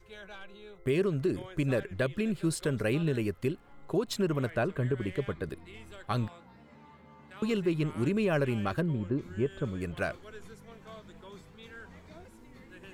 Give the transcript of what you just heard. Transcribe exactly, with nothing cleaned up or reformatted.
பேருந்து பின்னர் Dublin Houston ரயில் நிலையத்தில் கோச் நிறுவனத்தால் கண்டுபிடிக்கப்பட்டது, அங்கு ரயில்வேயின் உரிமையாளரின் மகன் மீது ஏற்ற முயன்றார்.